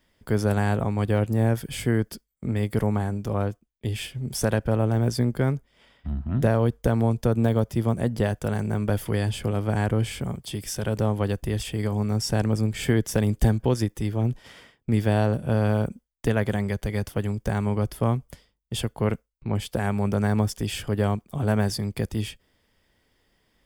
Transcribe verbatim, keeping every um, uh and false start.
közel áll a magyar nyelv, sőt, még román dal is szerepel a lemezünkön, uh-huh. de ahogy te mondtad, negatívan egyáltalán nem befolyásol a város, a Csíkszereda vagy a térség, ahonnan származunk, sőt, szerintem pozitívan, mivel uh, tényleg rengeteget vagyunk támogatva, és akkor most elmondanám azt is, hogy a, a lemezünket is